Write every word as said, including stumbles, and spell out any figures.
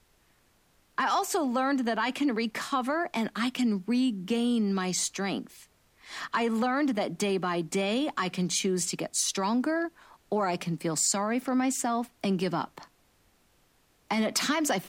I also learned that I can recover and I can regain my strength. I learned that day by day, I can choose to get stronger, or I can feel sorry for myself and give up. And at times I